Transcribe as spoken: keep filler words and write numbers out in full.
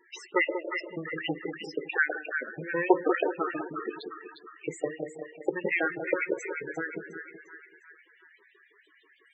He said,